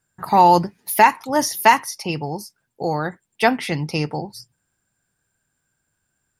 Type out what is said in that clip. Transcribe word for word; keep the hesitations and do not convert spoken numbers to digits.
are called factless fact tables or junction tables.